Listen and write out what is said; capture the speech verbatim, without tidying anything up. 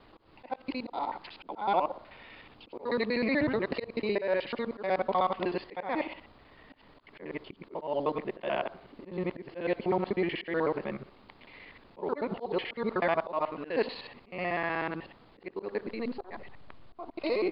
Happy box. Wow. So what we're going to do here, we're going to get the uh, shrink wrap off of this guy. Try to keep all look at that. If you want to do straight open. We're going to pull the shrink wrap off of this and take a look at the inside. Okay.